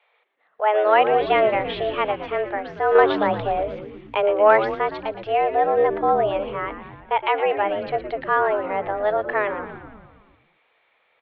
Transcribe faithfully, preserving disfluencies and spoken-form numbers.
When Lloyd was younger, she had a temper so much like his, and wore such a dear little Napoleon hat that everybody took to calling her the Little Colonel.